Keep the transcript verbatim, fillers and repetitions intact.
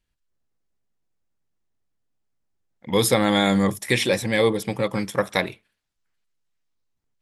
بص انا ما ما بفتكرش الاسامي قوي، بس ممكن اكون اتفرجت عليه.